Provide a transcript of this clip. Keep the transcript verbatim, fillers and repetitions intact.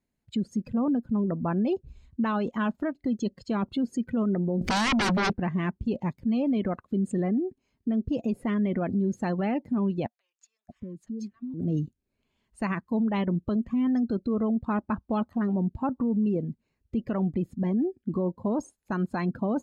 ព្យុះស៊ីក្លូននៅក្នុងតំបន់នេះដោយ Alfred គឺជាខ្យល់ព្យុះស៊ីក្លូនដំបូងគេដែលវាយប្រហារភាគអាគ្នេយ៍នៃរដ្ឋ Queensland និងភាគឦសាននៃរដ្ឋ New South Wales ក្នុងរយៈពេលជាងពេលឆ្នាំនេះសហគមន៍ដែលរំពឹងថានឹងទទួលរងផលប៉ះពាល់ខ្លាំងបំផុតរួមមានទីក្រុង Brisbane, Gold Coast, Sunshine Coast